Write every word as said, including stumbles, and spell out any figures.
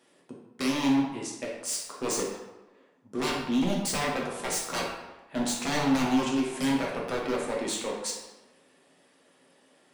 The pain is exquisite. Blood leaps out at the first cut, and strong men usually faint after thirty or forty strokes.